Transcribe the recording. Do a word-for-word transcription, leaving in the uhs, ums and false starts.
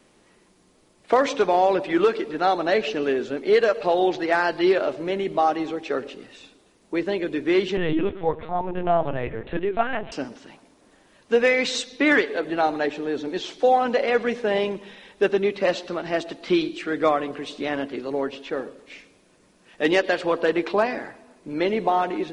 First of all, if you look at denominationalism, it upholds the idea of many bodies or churches. We think of division and you look for a common denominator to divide something. The very spirit of denominationalism is foreign to everything that the New Testament has to teach regarding Christianity, the Lord's church. And yet that's what they declare. Many bodies